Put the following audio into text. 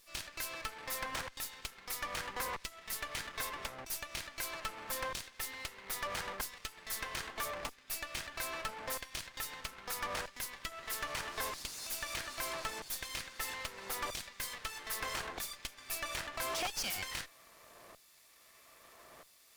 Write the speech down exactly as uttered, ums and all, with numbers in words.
Kitchen.